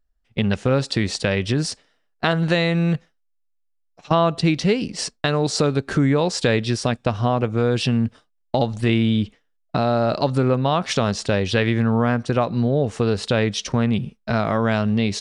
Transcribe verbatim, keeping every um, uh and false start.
in the first two stages, and then hard T Ts, and also the Cuyol stage is like the harder version of the uh, of the Le Markstein stage. They've even ramped it up more for the stage twenty uh, around Nice.